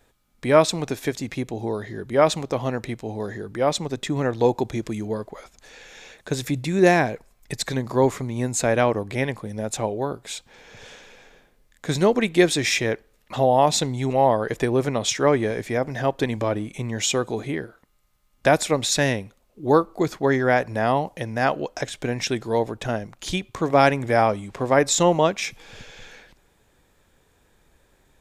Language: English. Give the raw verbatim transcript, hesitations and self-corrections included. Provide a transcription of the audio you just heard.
Be awesome with the fifty people who are here. Be awesome with the one hundred people who are here. Be awesome with the two hundred local people you work with. Because if you do that, it's going to grow from the inside out organically, and that's how it works. Because nobody gives a shit how awesome you are if they live in Australia if you haven't helped anybody in your circle here. That's what I'm saying. Work with where you're at now, and that will exponentially grow over time. Keep providing value. Provide so much